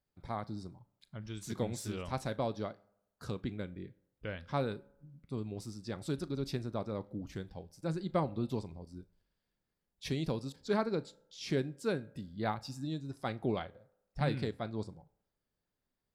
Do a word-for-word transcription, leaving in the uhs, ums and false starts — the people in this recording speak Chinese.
它就是什么？啊，就是子公司，它财报就要合并认列。对，它的做的模式是这样，所以这个就牵涉到叫做股权投资。但是一般我们都是做什么投资？权益投资。所以它这个权证抵押，其实因为这是翻过来的，它也可以翻作什么？